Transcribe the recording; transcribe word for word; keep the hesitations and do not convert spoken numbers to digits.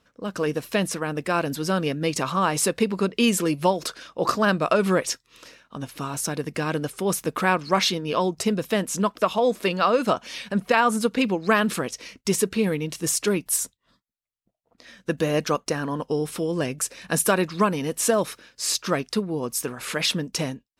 Luckily, the fence around the gardens was only a metre high, so people could easily vault or clamber over it. On the far side of the garden, the force of the crowd rushing the old timber fence knocked the whole thing over, and thousands of people ran for it, disappearing into the streets. The bear dropped down on all four legs and started running itself straight towards the refreshment tent.